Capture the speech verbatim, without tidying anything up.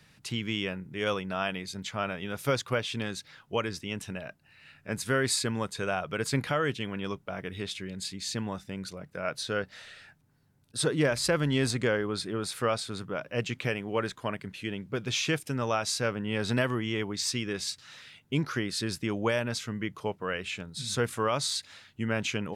T V in the early nineties and trying to, you know, the first question is, what is the internet? And it's very similar to that, but it's encouraging when you look back at history and see similar things like that. So, so yeah, seven years ago, it was, it was for us, it was about educating what is quantum computing. But the shift in the last seven years, and every year we see this increase, is the awareness from big corporations. Mm. So for us, you mentioned